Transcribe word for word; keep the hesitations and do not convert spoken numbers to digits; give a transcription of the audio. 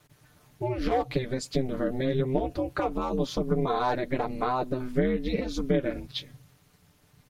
Um jockey vestindo vermelho monta um cavalo sobre uma área gramada verde exuberante.